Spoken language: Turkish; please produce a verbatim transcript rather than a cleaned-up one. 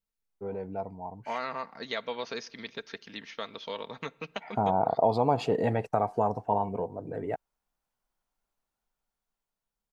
Görevler mi varmış? Aa, ya babası eski milletvekiliymiş, ben de sonradan. Ha, o zaman şey emek taraflarda falandır onların evi ya.